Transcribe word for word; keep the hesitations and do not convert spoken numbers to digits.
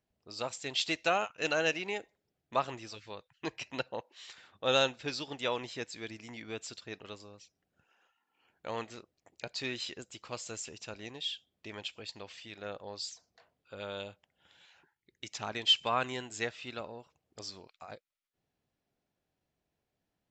Du sagst denen, steht da in einer Linie, machen die sofort. Genau. Und dann versuchen die auch nicht jetzt über die Linie überzutreten oder sowas. Ja, und äh, natürlich, ist die Costa ist ja italienisch, dementsprechend auch viele aus äh, Italien, Spanien, sehr viele auch. Also, ei-